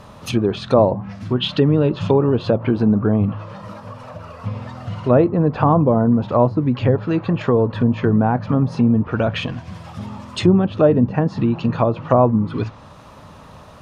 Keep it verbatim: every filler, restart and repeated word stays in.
through their skull, which stimulates photoreceptors in the brain. Light in the tom barn must also be carefully controlled to ensure maximum semen production. Too much light intensity can cause problems with